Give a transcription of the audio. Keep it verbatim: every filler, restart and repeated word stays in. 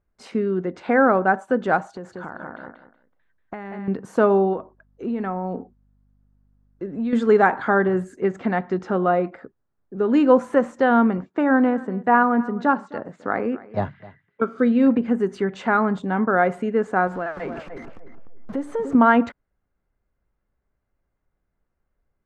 to the tarot, that's the Justice card. And so, you know, usually that card is is connected to like the legal system and fairness and balance and justice, right? Yeah. But for you, because it's your challenge number, I see this as like, this is my